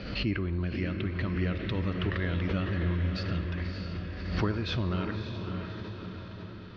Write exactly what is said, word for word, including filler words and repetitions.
giro inmediato y cambiar toda tu realidad en un instante. Puede sonar